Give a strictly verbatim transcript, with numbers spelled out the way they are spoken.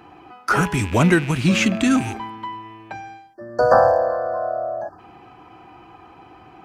Kirby wondered what he should do.